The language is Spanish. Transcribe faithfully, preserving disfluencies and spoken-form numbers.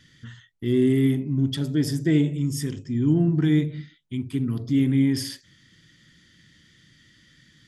eh, muchas veces de incertidumbre, en que no tienes